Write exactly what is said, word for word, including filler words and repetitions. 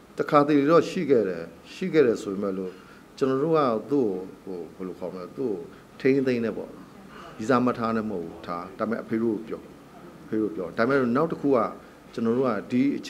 The country is she get it, she get it so mellow. General do, who come do, take the neighbor. Is a matana mo, ta, Tama Peru, Peru, Tama not to Kua, General D.